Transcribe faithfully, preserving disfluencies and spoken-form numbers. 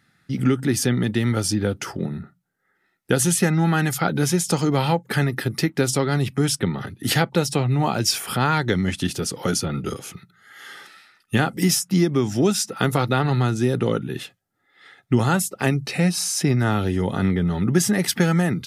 die glücklich sind mit dem, was sie da tun. Das ist ja nur meine Frage, das ist doch überhaupt keine Kritik, das ist doch gar nicht bös gemeint. Ich habe das doch nur als Frage, möchte ich das äußern dürfen. Ja, ist dir bewusst, einfach da nochmal sehr deutlich, du hast ein Testszenario angenommen, du bist ein Experiment.